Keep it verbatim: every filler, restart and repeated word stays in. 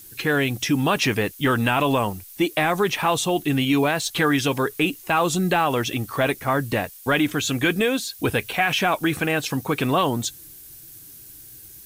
carrying too much of it, you're not alone. The average household in the U S carries over eight thousand dollars in credit card debt. Ready for some good news? With a cash-out refinance from Quicken Loans,